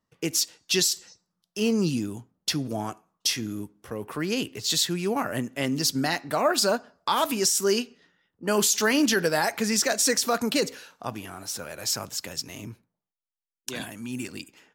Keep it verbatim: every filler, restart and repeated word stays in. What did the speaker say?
It's just in you to want to procreate. It's just who you are. And and this Matt Garza, obviously no stranger to that because he's got six fucking kids. I'll be honest though, Ed, I saw this guy's name. Yeah. And I immediately